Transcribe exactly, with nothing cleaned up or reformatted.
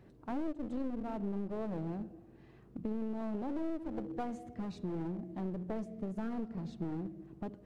I want to dream about Mongolia being known not only for the best cashmere and the best designed cashmere, but